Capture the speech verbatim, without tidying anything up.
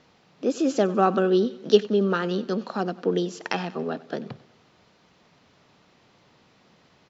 This is a robbery. Give me money. Don't call the police. I have a weapon.